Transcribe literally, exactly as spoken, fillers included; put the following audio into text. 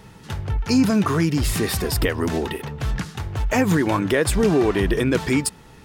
Even greedy sisters get rewarded. Everyone gets rewarded in the Pete's